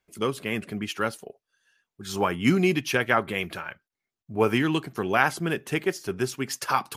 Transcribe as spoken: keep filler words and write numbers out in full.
for those games can be stressful, which is why you need to check out Game Time. Whether you're looking for last-minute tickets to this week's top